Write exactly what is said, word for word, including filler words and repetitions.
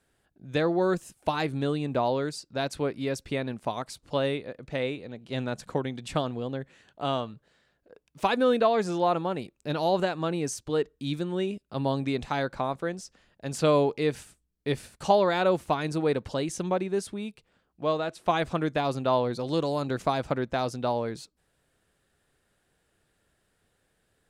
They're worth five million dollars. That's what E S P N and Fox play pay. And again, that's according to Jon Wilner. Um, five million dollars is a lot of money. And all of that money is split evenly among the entire conference. And so if if Colorado finds a way to play somebody this week, well, that's five hundred thousand dollars, a little under five hundred thousand dollars.